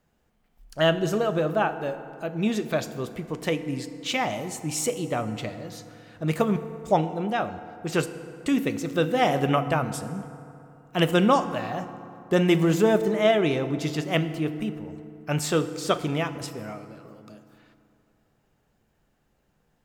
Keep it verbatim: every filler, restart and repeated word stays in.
Um, there's a little bit of that, that at music festivals, people take these chairs, these sit-down chairs, and they come and plonk them down, which does two things. If they're there, they're not dancing. And if they're not there, then they've reserved an area which is just empty of people, and so sucking the atmosphere out of it a little bit.